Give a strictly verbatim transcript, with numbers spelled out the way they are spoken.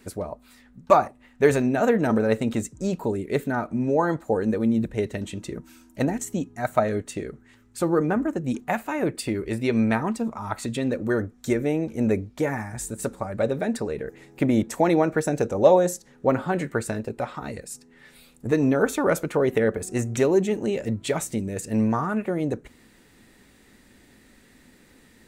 as well. But there's another number that I think is equally, if not more important, that we need to pay attention to, and that's the F i O two. So remember that the F i O two is the amount of oxygen that we're giving in the gas that's supplied by the ventilator. It can be twenty-one percent at the lowest, one hundred percent at the highest. The nurse or respiratory therapist is diligently adjusting this and monitoring the